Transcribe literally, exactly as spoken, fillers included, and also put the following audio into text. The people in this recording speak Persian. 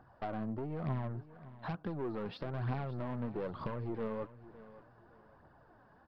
برنده آن حق گذاشتن هر نام دلخواهی را